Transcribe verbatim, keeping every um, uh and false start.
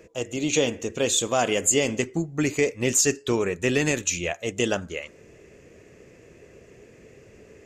È dirigente presso varie aziende pubbliche nel settore dell'energia e dell'ambiente.